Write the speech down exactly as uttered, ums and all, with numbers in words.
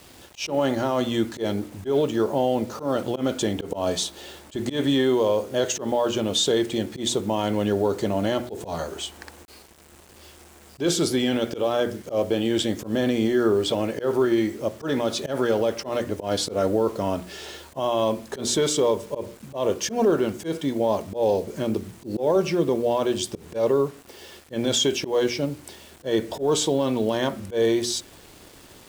showing how you can build your own current limiting device to give you uh, an extra margin of safety and peace of mind when you're working on amplifiers. This is the unit that I've uh, been using for many years on every, uh, pretty much every electronic device that I work on. Uh, consists of, of about a two hundred fifty watt bulb, and the larger the wattage, the better in this situation. A porcelain lamp base,